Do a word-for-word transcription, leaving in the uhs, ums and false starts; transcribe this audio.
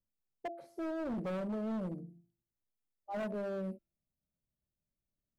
혹시 너는 만약에